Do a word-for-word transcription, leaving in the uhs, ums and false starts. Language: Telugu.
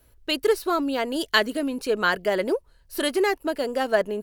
పితృస్వామ్యాన్ని అధిగమించే మార్గాలను సృజనాత్మకంగా వర్ణించే